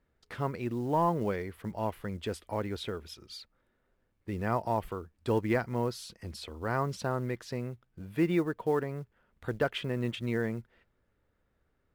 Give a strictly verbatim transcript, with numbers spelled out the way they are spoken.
come a long way from offering just audio services. They now offer Dolby Atmos and surround sound mixing, video recording, production and engineering,